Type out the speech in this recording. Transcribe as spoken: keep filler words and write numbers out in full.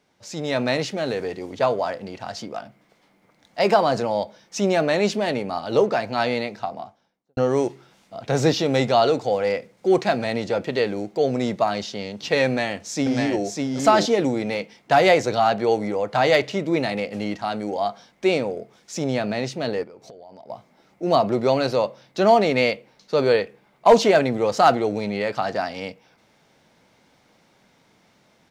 senior management level တွေကိုရောက်သွားတဲ့အနေအထားရှိပါတယ်အဲ့ခါမှာကျွန်တော် senior management တွေမှာအလုပ်ကိုင်ငှားရင်းတဲ့အခါမှာကျွန်တော်တို့ decision maker လို့ခေါ်တဲ့ကိုထက် manager ဖြစ်တဲ့လူ company ပိုင်ရှင် chairman စီ အီ အို အစရှိတဲ့လူတွေနဲ့ဓာတ်ရိုက်စကားပြောပြီးတော့ဓာတ်ရိုက်ထိတွေ့နိုင်တဲ့အနေအထားမျိုးอ่ะတင့်ကို senior management level ခေါ်သွားမှာပါဥပမာဘယ်လိုပြောမလဲဆိုတော့ကျွန်တော်အနေနဲ့ဆိုတော့ပြောတယ်အောက်ခြေကနေပြီးတော့စပြီးတော့ဝင်နေတဲ့အခါကျရင်